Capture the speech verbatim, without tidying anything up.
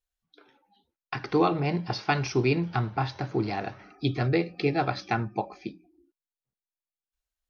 Actualment es fan sovint amb pasta fullada i també queda bastant poc fi.